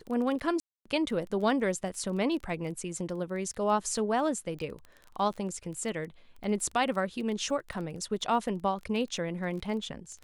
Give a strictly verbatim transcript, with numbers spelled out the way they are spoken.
When one comes into it, the wonder is that so many pregnancies and deliveries go off so well as they do, all things considered, and in spite of our human shortcomings which often balk nature in her intentions.